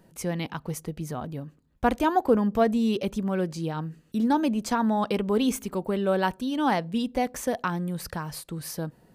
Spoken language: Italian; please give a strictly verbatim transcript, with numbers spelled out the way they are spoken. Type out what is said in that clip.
a questo episodio. Partiamo con un po' di etimologia. Il nome, diciamo, erboristico, quello latino, è Vitex agnus castus.